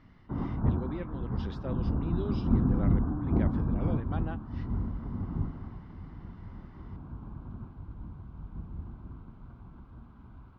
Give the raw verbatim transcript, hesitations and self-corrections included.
El gobierno de los Estados Unidos y el de la República Federal Alemana